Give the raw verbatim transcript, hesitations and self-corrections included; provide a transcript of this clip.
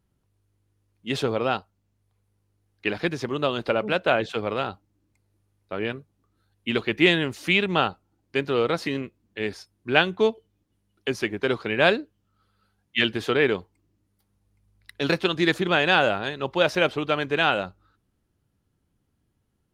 Y eso es verdad. Que la gente se pregunta dónde está la plata, eso es verdad. ¿Está bien? Y los que tienen firma dentro de Racing es Blanco, el secretario general y el tesorero. El resto no tiene firma de nada, ¿eh? No puede hacer absolutamente nada.